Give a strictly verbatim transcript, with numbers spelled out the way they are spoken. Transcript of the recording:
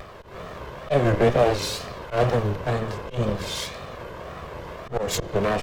every bit as Adam and Eve were supernatural.